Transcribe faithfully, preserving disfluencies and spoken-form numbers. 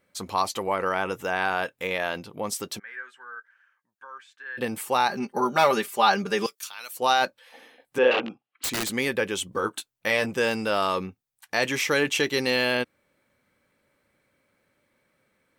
some pasta water out of that, and once the tomatoes were bursted and flattened, or not really flattened, but they looked kind of flat, then, excuse me, I just burped, and then um, add your shredded chicken in.